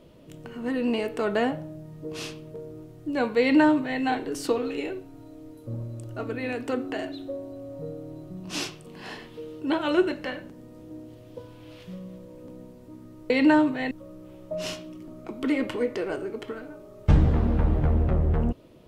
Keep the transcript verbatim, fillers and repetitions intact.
அவர் என்னையத்தோட நான் வேணாம் வேணான்னு சொல்லி அவர் என்னை தொட்டார். நான் அழுதுட்டேன். வேணாம் வேணாம் அப்படியே போயிட்டார். அதுக்கப்புறம்